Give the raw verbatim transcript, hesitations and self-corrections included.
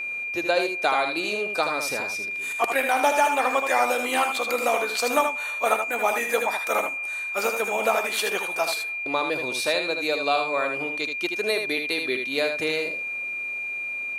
इब्तिदाई तालीम कहाँ से हासिल की? अपने नाना जान रहमत आलमियान सल्लल्लाहु अलैहि वसल्लम और अपने वालिद मुहतरम हज़रत मौला अली शेर खुदा से। इमाम हुसैन रज़ी अल्लाहु अन्हु के कितने बेटे बेटियां थे?